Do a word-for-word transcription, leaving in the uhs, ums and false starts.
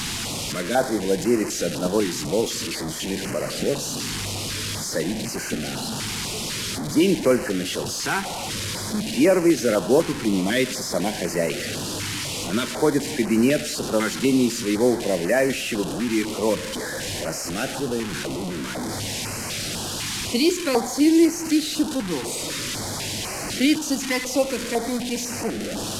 Богатый владелец одного из волжских речных пароходств, царит тишина. День только начался, и первой за работу принимается сама хозяйка. Она входит в кабинет в сопровождении своего управляющего более кротких, рассматривая на ходу бумаги. Три с полтиной с тысячи пудов. Тридцать пять сотых копейки с пуда.